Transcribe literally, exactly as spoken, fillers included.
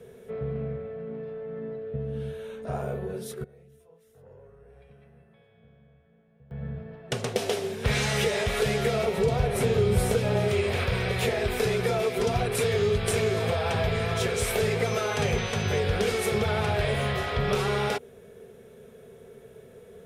I was grateful for it. Can't think of what to say, can't think of what to do. I just think I might be losing my mind.